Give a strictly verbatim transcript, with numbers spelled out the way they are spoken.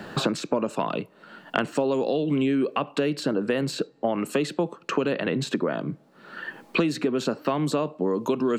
and Spotify, and follow all new updates and events on Facebook, Twitter, and Instagram. Please give us a thumbs up or a good review